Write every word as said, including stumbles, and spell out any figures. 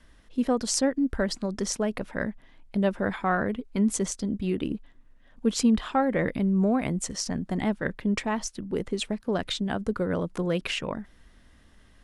He felt a certain personal dislike of her, and of her hard, insistent beauty, which seemed harder and more insistent than ever contrasted with his recollection of the girl of the lake shore.